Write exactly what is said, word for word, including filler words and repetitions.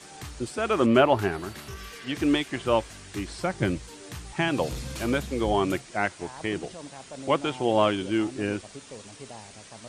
Instead of the metal hammer, you can make yourself a second handle, and this can go on the actual cable. What this will allow you to do is